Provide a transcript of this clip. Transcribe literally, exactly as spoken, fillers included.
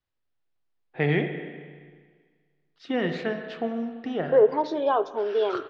诶，健身充电，对，它是要充电的。